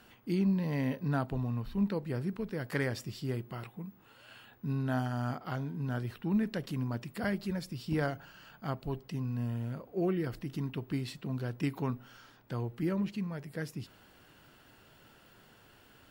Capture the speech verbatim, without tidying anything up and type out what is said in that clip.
είναι να απομονωθούν τα οποιαδήποτε ακραία στοιχεία υπάρχουν, να αναδειχτούν τα κινηματικά εκείνα στοιχεία από την όλη αυτή κινητοποίηση των κατοίκων, τα οποία όμως κινηματικά στοιχεία